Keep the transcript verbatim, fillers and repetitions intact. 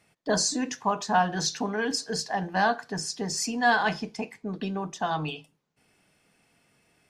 Das Südportal des Tunnels ist ein Werk des Tessiner Architekten Rino Tami.